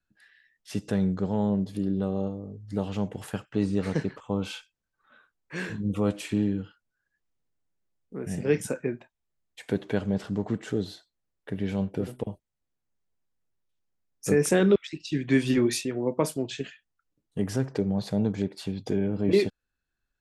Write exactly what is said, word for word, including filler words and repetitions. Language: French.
Si t'as une grande villa, de l'argent pour faire plaisir à tes proches, une voiture, Ouais, c'est vrai que et ça aide. tu peux te permettre beaucoup de choses que les gens ne peuvent Ouais. pas. C'est Donc, c'est un objectif de vie aussi, on va pas se mentir. exactement, c'est un objectif de Mais réussir.